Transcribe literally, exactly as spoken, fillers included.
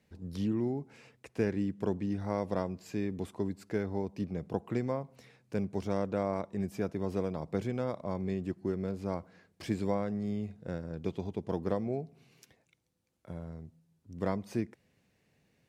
dílu, který probíhá v rámci Boskovického týdne pro klima. Ten pořádá iniciativa Zelená peřina a my děkujeme za přizvání do tohoto programu. V rámci